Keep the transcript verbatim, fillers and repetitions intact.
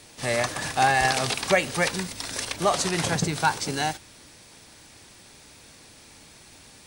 here uh, of Great Britain. Lots of interesting facts in there.